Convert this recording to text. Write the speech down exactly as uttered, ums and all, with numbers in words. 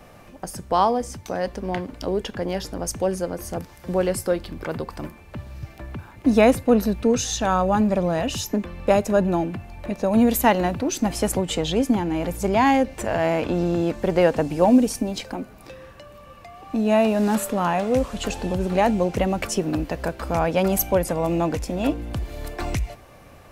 осыпалась, поэтому лучше, конечно, воспользоваться более стойким продуктом. Я использую тушь Wonderlash пять в одном. Это универсальная тушь на все случаи жизни, она и разделяет, и придает объем ресничкам. Я ее наслаиваю, хочу, чтобы взгляд был прям активным, так как я не использовала много теней.